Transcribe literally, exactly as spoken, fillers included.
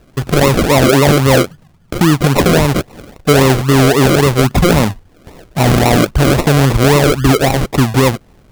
because uh, one of the key concerns is the rate of return. Um, uh, Palestinians will be asked to give